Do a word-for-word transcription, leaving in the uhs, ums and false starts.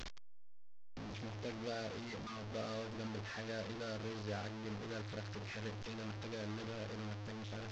مش محتاج بقى ايه اقعد بقى واقف جنب الحاجة، ايه ده الرز يعجن، ايه ده الفراخ تتحرق، ايه ده محتاج اقلبها، ايه ده محتاج مش عارف